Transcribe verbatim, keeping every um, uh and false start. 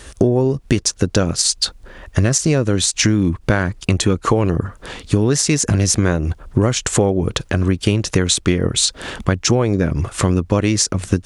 all bit the dust, and as the others drew back into a corner, Ulysses and his men rushed forward and regained their spears by drawing them from the bodies of the